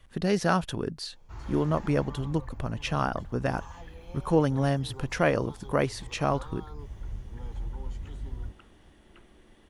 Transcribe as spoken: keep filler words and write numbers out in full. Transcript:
For days afterwards, you will not be able to look upon a child without recalling Lamb's portrayal of the grace of childhood.